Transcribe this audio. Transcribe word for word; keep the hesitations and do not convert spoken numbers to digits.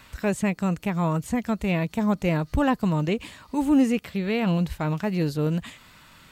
cinquante quarante cinquante et un quarante et un pour la commander ou vous nous écrivez à Onde Femme Radio Zone